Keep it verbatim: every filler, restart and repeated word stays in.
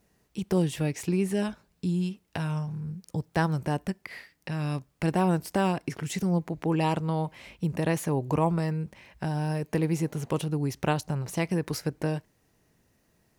И този човек слиза и а, оттам нататък а, предаването става изключително популярно, интересът е огромен, а, телевизията започва да го изпраща навсякъде по света.